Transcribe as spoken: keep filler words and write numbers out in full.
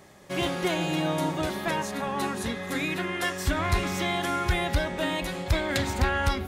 Good day over fast cars and freedom. That sunset riverbank, first time